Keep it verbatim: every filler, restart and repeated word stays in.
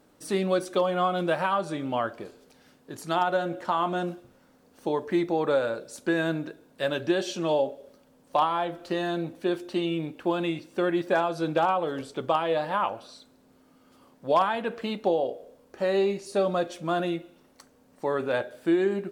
Seeing what's going on in the housing market. It's not uncommon for people to spend an additional five, ten, fifteen, twenty, thirty thousand dollars to buy a house. Why do people pay so much money for that food,